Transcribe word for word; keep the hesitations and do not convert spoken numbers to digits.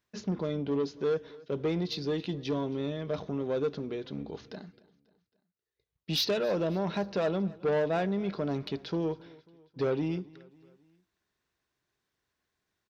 حس میکنین درسته و بین چیزایی که جامعه و خانواده‌تون بهتون گفتن. بیشتر آدما حتی الان باور نمیکنن که تو داری